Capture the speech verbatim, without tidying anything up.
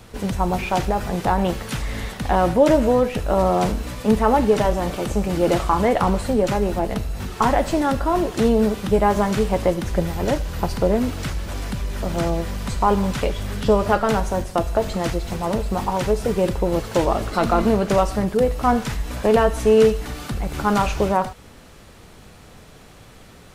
ինձ համար շատ լավ ընտանիք, որը որ ինձ համար երազանք է, այսինքն երեխաներ, ամուսին եղավ եւ այլն։ Առաջին անգամ իմ երազանքի հետևից գնալը հաստորեն սխալմունք էր։ Ժողովրդական ասացված կա, չնայած ես չեմ հավատում, ասում աղվեսը երկու ոտքով հակառնում, որտեղ ասում են դու այդքան խելացի, այդքան աշխուժակ